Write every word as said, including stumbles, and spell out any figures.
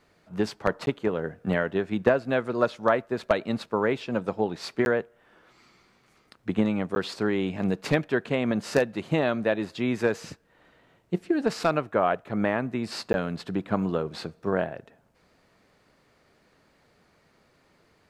this particular narrative. He does nevertheless write this by inspiration of the Holy Spirit. Beginning in verse three, and the tempter came and said to him, that is Jesus, if you're the Son of God, command these stones to become loaves of bread.